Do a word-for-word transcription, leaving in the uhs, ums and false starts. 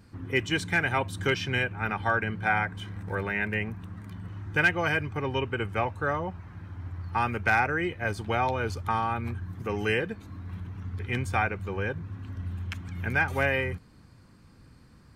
It just kind of helps cushion it on a hard impact or landing. Then I go ahead and put a little bit of Velcro on the battery as well as on the lid, the inside of the lid. And that way